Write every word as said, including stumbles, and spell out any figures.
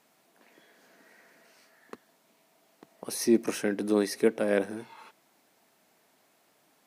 अस्सी परसेंट जो इसके टायर हैं